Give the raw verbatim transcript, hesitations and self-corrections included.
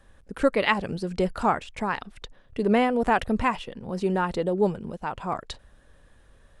The crooked atoms of Descartes triumphed. To the man without compassion was united a woman without heart.